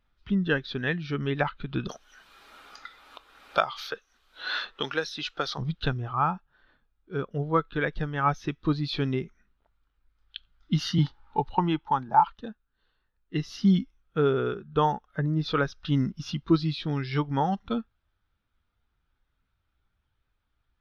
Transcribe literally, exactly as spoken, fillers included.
Spline directionnel, je mets l'arc dedans. Parfait. Donc là, si je passe en vue de caméra, euh, on voit que la caméra s'est positionnée ici, au premier point de l'arc. Et si, euh, dans aligner sur la spline, ici, position, j'augmente,